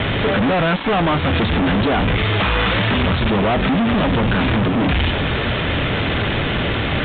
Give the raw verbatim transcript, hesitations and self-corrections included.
Bandara selama satu setengah jam. Prasetyo Wati melaporkan untuk